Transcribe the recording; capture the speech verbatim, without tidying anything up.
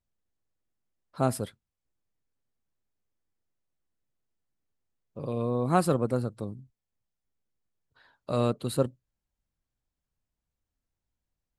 हाँ सर। अ, हाँ सर, बता सकता हूँ। अ, तो सर,